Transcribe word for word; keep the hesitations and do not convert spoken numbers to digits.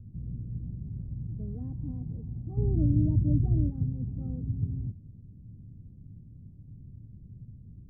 The Rat Pack is totally represented on this boat.